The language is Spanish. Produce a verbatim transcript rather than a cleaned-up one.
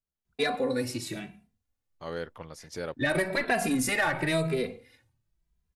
por decisión. A ver, con la sincera. La respuesta sincera creo que